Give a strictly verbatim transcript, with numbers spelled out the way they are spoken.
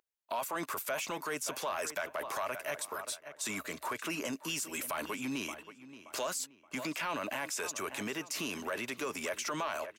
Offering professional-grade supplies backed by product experts so you can quickly and easily find what you need. Plus, you can count on access to a committed team ready to go the extra mile